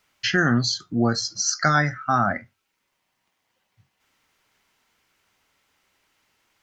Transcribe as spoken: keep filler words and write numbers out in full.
Insurance was sky high.